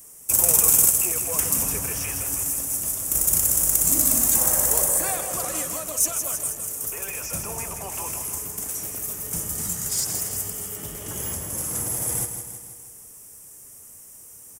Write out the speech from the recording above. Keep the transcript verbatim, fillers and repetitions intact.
Que reforço você precisa? Você é por aí, manda o Shepard! Beleza, estão indo com tudo.